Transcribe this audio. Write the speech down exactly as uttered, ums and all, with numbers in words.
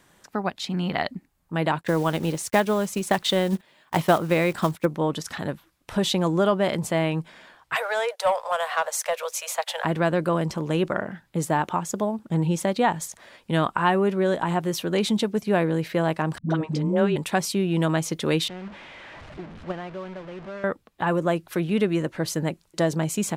for what she needed. My doctor wanted me to schedule a C-section. I felt very comfortable just kind of pushing a little bit and saying, I really don't want to have a scheduled C-section. I'd rather go into labor. Is that possible? And he said, yes. You know, I would really, I have this relationship with you. I really feel like I'm coming to know you and trust you. You know my situation. When I go into labor, I would like for you to be the person that does my C-section.